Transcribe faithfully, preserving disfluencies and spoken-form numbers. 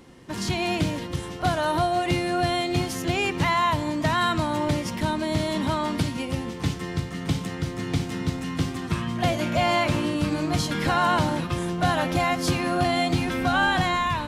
But I hold you when you sleep, and I'm always coming home to you. Play the game and miss your call, but I'll catch you when you fall out.